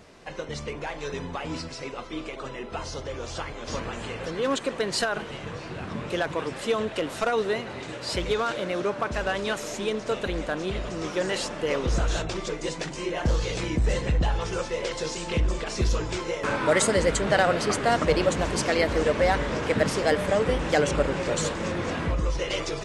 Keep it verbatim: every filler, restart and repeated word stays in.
De este engaño de un país que se ha ido a pique con el paso de los años por banqueros. Tendríamos que pensar que la corrupción, que el fraude, se lleva en Europa cada año ciento treinta mil millones de euros. Mucho y es mentira lo que dicen, damos los derechos y que nunca se os olvide. Por eso desde Chunta Aragonesista pedimos a la Fiscalía Europea que persiga el fraude y a los corruptos.